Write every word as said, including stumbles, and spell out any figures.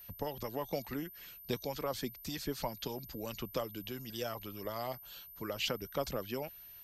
rapporte avoir conclu des contrats fictifs et fantômes pour un total de deux milliards de dollars pour l'achat de quatre avions